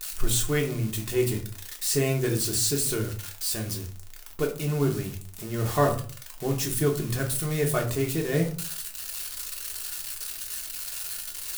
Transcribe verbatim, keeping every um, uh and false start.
persuading me to take it, saying that it's a sister sends it. But inwardly, in your heart, won't you feel contempt for me if I take it, eh?